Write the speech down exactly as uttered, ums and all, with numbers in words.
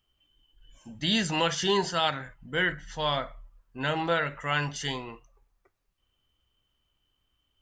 These machines are built for number crunching.